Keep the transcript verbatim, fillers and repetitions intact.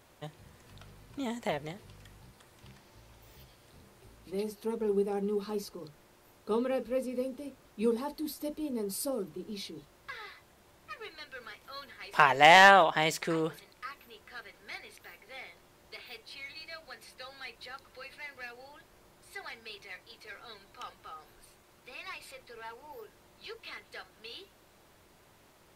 เนี่ยแถบเนี้ย There's trouble with our new high school. Comrade Presidente, you'll have to step in and solve the issue. I remember my own high school. ผ่านแล้วไฮสคูลI made her eat her own pom-poms. Then I said to Raul, "You can't dump me."